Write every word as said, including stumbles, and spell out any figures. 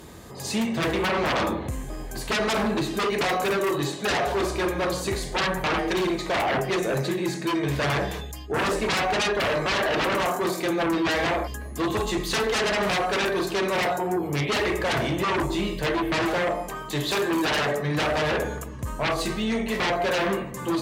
C thirty one model. इसके अंदर हम डिस्प्ले की बात करें तो डिस्प्ले आपको इसके अंदर six point five three inch का आईपीएस एलसीडी स्क्रीन मिलता है। ओएस की बात करें तो एंड्रॉइड इलेवन आपको इसके अंदर मिल जाएगा। दोस्तों चिपसेट की अगर हम बात करें तो इसके अंदर आपको मीडियाटेक का हीलियो जी थर्टी फाइव का चिपसेट मिल जाएगा मिल जाता है। और सीपीयू की बात करें हम तो